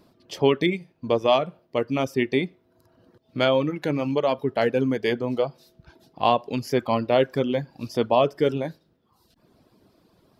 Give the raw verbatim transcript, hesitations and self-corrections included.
छोटी बाज़ार पटना सिटी। मैं ओनर का नंबर आपको टाइटल में दे दूंगा, आप उनसे कांटेक्ट कर लें, उनसे बात कर लें।